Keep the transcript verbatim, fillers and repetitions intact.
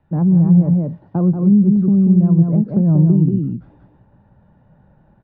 I mean, I had, I was in between, I was actually on leave.